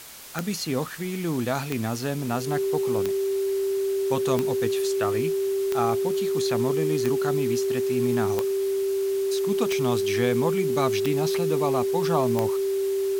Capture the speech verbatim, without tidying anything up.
aby si o chvíľu ľahli na zem na znak poklony. Potom opäť vstali a potichu sa modlili s rukami vystretými nahor. Skutočnosť, že modlitba vždy nasledovala po žalmoch,